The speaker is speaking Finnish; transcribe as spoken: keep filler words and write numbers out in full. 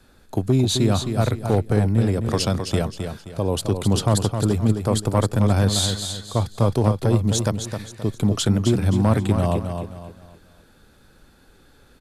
Kun viisi ja R K P neljä prosenttia. Taloustutkimus haastatteli mittausta varten lähes kaksituhatta ihmistä. Tutkimuksen virhemarginaali